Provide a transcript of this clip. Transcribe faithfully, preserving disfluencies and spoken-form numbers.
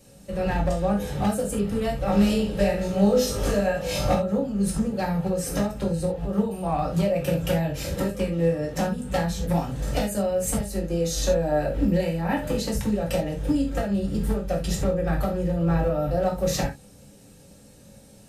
Tanában van az az épület, amelyikben most a Romulus Glugához tartozó roma gyerekekkel történő tanítás van. Ez a szerződés lejárt, és ezt újra kellett újítani. Itt voltak kis problémák, amiről már a lakosság